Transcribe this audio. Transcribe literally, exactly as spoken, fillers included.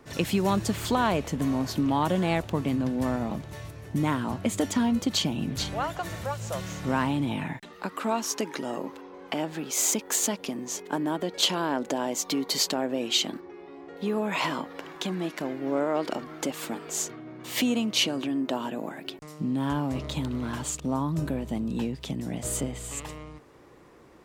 If you want to fly to the most modern airport in the world, now is the time to change. Welcome to Brussels. Ryanair. Across the globe, every six seconds, another child dies due to starvation. Your help can make a world of difference. feeding children dot org. Now it can last longer than you can resist.